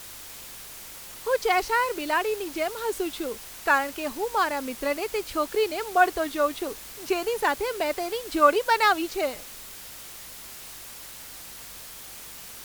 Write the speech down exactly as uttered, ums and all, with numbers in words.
હું ચેશાયર બિલાડીની જેમ હસું છું કારણ કે હું મારા મિત્રને તે છોકરીને મળતો જોઉં છું જેની સાથે મેં તેની જોડી બનાવી છે.